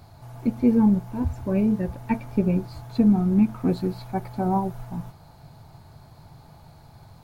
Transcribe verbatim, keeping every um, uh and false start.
It is on the pathway that activates tumor necrosis factor alpha.